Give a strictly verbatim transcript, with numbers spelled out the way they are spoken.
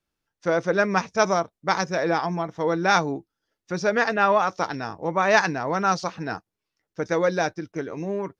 فلما احتضر بعث إلى عمر فولاه، فسمعنا وأطعنا وبايعنا وناصحنا، فتولى تلك الأمور